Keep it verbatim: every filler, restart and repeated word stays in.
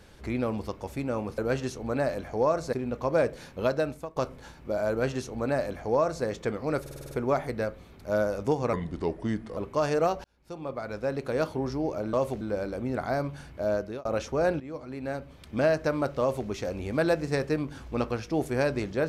والمثقفين ومجلس أمناء الحوار النقابات غدا فقط مجلس أمناء الحوار سيجتمعون في الواحدة ظهرا بتوقيت القاهرة، ثم بعد ذلك يخرج التوافق الأمين العام ضياء رشوان ليعلن ما تم التوافق بشأنه. ما الذي سيتم مناقشته في هذه الجلسة؟